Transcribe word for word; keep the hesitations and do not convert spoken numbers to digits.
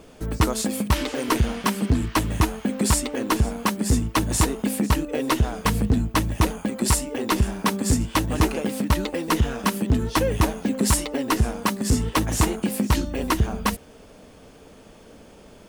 Cause if you do anyhow, if you do anyhow, you can see anyhow, you see. I say if you do anyhow, if you do anyhow, you can see anyhow, you can see. My nigga, if you do anyhow, if you do anyhow, you can see anyhow, you can see. I say if you do anyhow.